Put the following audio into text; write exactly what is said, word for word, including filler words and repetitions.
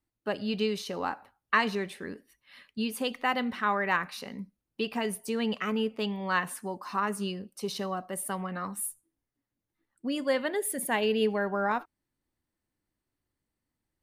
but you do show up as your truth. You take that empowered action, because doing anything less will cause you to show up as someone else. We live in a society where we're often